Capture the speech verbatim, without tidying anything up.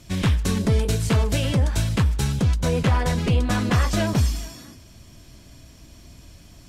Baby, it's so real. Well, you gotta be my macho.